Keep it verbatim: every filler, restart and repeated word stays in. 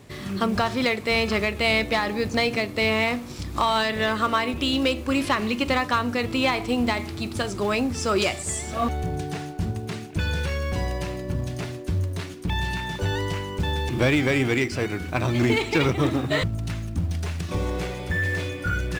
हम काफ़ी लड़ते हैं, झगड़ते हैं, प्यार भी उतना ही करते हैं और हमारी टीम एक पूरी फैमिली की तरह काम करती है। I think that keeps us going, so yes. Very, very, very excited and hungry.